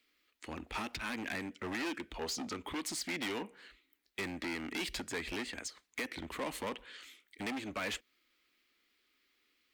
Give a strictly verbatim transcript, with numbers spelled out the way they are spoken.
vor ein paar Tagen ein Reel gepostet, so ein kurzes Video, in dem ich tatsächlich, also Gatlin Crawford, in dem ich ein Beispiel